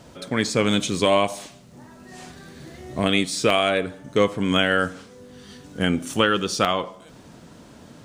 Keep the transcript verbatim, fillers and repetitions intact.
twenty-seven inches off on each side, go from there and flare this out